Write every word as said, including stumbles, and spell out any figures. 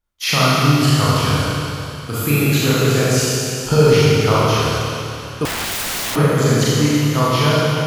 Chinese culture. The phoenix represents Persian culture. The represents Greek culture.